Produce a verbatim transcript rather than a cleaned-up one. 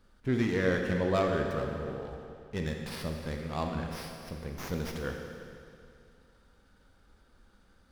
Through the air came a louder drum roll. In it something ominous, something sinister.